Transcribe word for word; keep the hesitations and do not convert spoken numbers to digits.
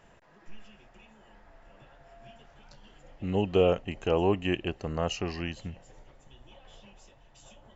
ну да экология это наша жизнь